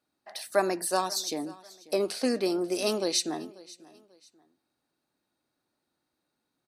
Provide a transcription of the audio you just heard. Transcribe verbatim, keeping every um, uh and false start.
from exhaustion, including the Englishman.